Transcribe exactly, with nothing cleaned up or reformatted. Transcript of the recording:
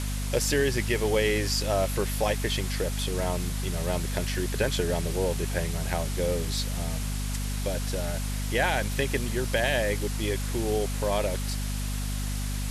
a series of giveaways uh, for fly fishing trips around, you know, around the country, potentially around the world, depending on how it goes. Um, but uh, yeah, I'm thinking your bag would be a cool product